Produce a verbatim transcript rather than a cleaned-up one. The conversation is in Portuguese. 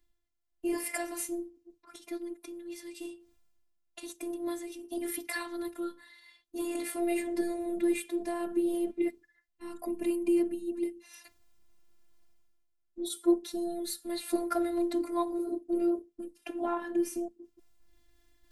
E eu ficava assim, por que, que eu não entendo isso aqui? O que, que tem de mais aqui? E eu ficava naquela... E aí ele foi me ajudando a estudar a Bíblia, a compreender a Bíblia. Uns pouquinhos, mas foi um caminho muito longo, muito árduo, assim.